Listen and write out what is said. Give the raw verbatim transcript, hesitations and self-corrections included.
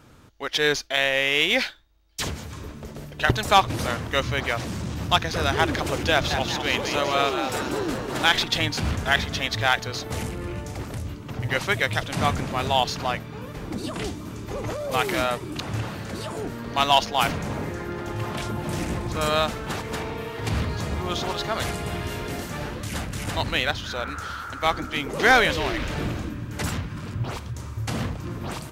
which is a... a Captain Falcon clone, go figure. Like I said, I had a couple of deaths off screen, so uh, I actually changed, I actually changed characters. And go figure, Captain Falcon's my last, like, like uh, my last life. So, uh, who was what is coming? Not me, that's for certain. And Falcon's being very annoying.